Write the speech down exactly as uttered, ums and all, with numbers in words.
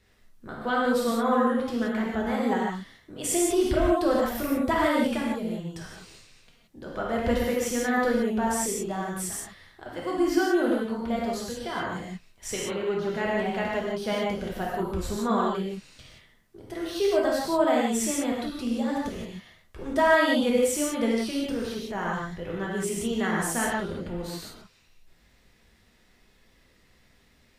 Ma quando suonò l'ultima campanella mi sentii pronto ad affrontare il cambiamento. Dopo aver perfezionato i miei passi di danza, avevo bisogno di un completo speciale, se volevo giocarmi la carta vincente per far colpo su Molly. Mentre uscivo da scuola insieme a tutti gli altri, puntai in direzione del centro città per una visitina a sarto del posto.